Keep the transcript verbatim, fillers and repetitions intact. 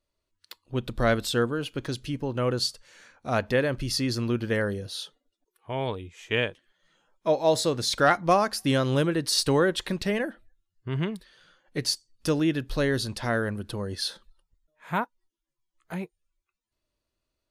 with the private servers because people noticed uh, dead N P Cs in looted areas. Holy shit. Oh, also the scrap box, the unlimited storage container. Mm-hmm. It's deleted players' entire inventories. How? I...